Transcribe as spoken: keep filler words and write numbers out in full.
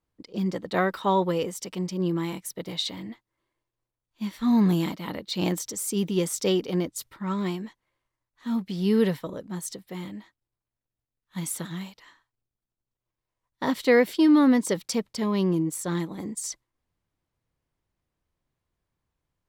into the dark hallways to continue my expedition. If only I'd had a chance to see the estate in its prime. How beautiful it must have been. I sighed. After a few moments of tiptoeing in silence,